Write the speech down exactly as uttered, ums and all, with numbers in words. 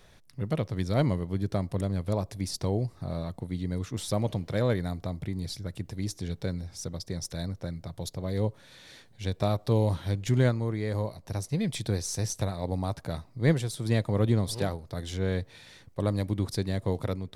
Vyberá to byť zaujímavé, bude tam podľa mňa veľa twistov, ako vidíme, už, už v samotnom traileri nám tam priniesli taký twist, že ten Sebastian Stan, ten, tá postava jeho, že táto Julianne Moore jeho, a teraz neviem, či to je sestra alebo matka, viem, že sú v nejakom rodinnom vzťahu, takže podľa mňa budú chcieť nejako okradnúť